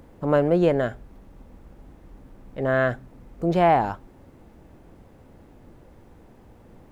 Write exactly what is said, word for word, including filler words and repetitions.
ทำไมมันไม่เย็นอ่ะไอ้นาเพิ่งแช่เหรอ